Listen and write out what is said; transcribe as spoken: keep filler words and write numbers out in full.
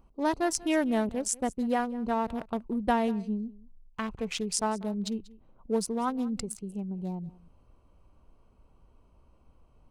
Let us here notice that the young daughter of Udaiji, after she saw Genji, was longing to see him again.